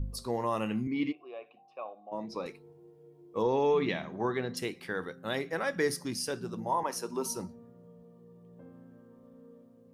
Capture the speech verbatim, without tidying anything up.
what's going on. And immediately I could tell Mom's like, oh yeah, we're going to take care of it. And I, and I basically said to the mom, I said, listen,